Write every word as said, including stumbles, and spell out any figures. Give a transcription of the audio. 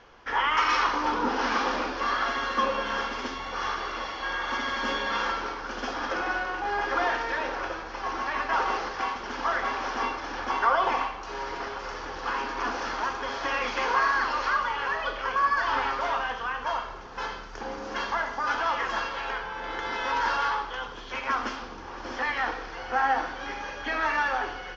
Give it